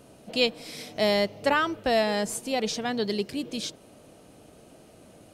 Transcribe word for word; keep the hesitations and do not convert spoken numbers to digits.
che eh, Trump stia ricevendo delle critiche